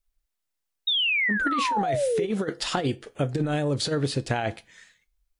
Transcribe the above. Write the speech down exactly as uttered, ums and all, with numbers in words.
I'm pretty sure my favorite type of denial of service attack